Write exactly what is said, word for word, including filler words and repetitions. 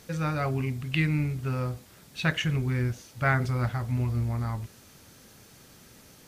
is that I will begin the section with bands that have more than one album.